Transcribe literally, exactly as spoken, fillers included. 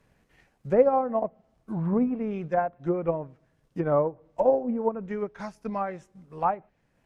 They are not really that good of, you know, oh, you want to do a customized light.